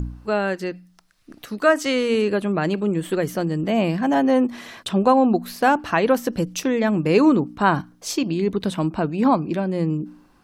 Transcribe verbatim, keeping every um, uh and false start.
이제 두 가지가 좀 많이 본 뉴스가 있었는데 하나는 정광훈 목사 바이러스 배출량 매우 높아 십이 일부터 전파 위험이라는